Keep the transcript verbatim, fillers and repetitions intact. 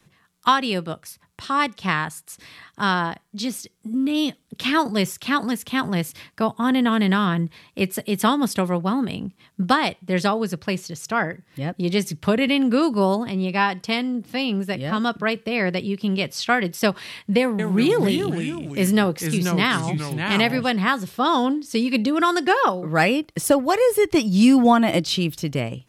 audiobooks, podcasts, uh, just name countless, countless, countless, go on and on and on. It's it's almost overwhelming, but there's always a place to start. Yep. You just put it in Google and you got ten things that yep. come up right there that you can get started. So there, there really, really is no excuse, is no now. excuse now. And everyone has a phone, so you could do it on the go. Right? So what is it that you want to achieve today?